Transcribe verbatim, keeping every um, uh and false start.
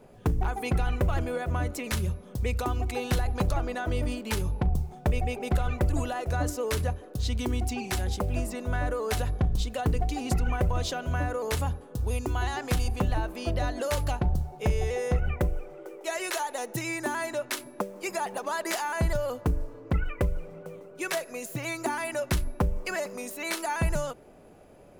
African boy, me rep my thing, yo. Me come clean like me come in on me video. Make make me come through like a soldier. She give me tea and she pleasing my rosa. She got the keys to my Porsche and my Rover. We in Miami living la vida loca. Yeah, yeah, you got the teen, I know. You got the body, I know. You make me sing, I know. You make me sing, I know.